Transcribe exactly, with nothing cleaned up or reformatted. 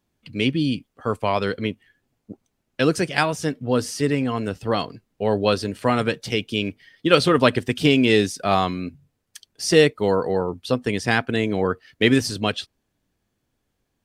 maybe her father, I mean, it looks like Alicent was sitting on the throne or was in front of it taking, you know, sort of like if the king is um, sick or or something is happening, or maybe this is much